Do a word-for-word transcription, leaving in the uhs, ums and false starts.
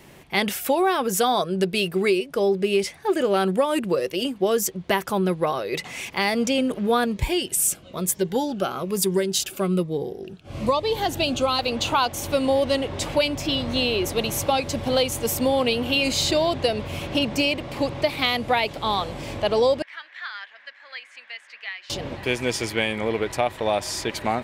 And four hours on, the big rig, albeit a little unroadworthy, was back on the road and in one piece once the bull bar was wrenched from the wall. Robbie has been driving trucks for more than twenty years. When he spoke to police this morning, he assured them he did put the handbrake on. That'll all become part of the police investigation. Business has been a little bit tough the last six months.